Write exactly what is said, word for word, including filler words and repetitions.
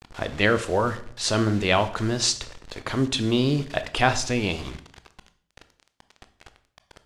I therefore summoned the alchemist to come to me at Castellane.